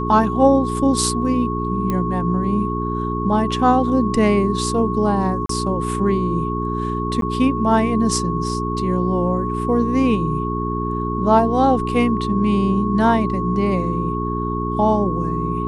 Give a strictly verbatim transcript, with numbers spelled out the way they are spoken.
I hold full sweet your memory, my childhood days so glad, so free, to keep my innocence, dear Lord, for Thee. Thy love came to me night and day, alway,